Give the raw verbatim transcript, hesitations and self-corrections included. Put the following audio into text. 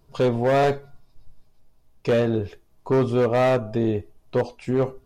prévoit qu'elle causera des tortures